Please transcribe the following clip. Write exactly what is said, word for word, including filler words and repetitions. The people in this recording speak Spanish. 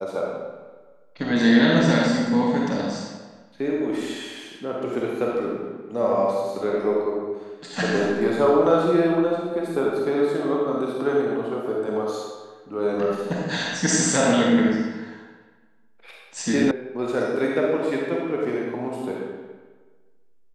Azar. Que me lleguen a lanzar cinco bofetadas. Sí, uy, no, prefiero estar, pre- no, esto es re loco. Estar prendidos a una así de una, es que estar, es que si uno lo cogen desprevenido, uno se ofende más, lo demás. Es que se está re loco en eso. Sí, Sí. la- o sea, el treinta por ciento prefiere como usted.